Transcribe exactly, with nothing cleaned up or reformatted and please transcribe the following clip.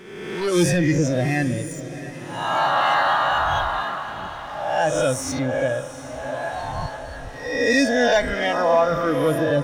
It was him because of the Handmaids. That's so stupid. It is weird that Commander Waterford was the